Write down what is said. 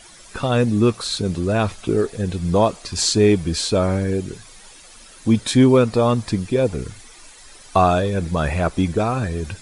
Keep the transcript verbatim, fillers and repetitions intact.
kind looks and laughter, and naught to say beside. We two went on together, I and my happy guide.